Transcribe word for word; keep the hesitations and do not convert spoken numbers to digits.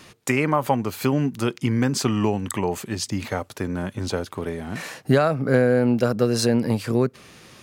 thema van de film de immense loonkloof is die gapt in, uh, in Zuid-Korea. Hè? Ja, uh, dat, dat is een, een groot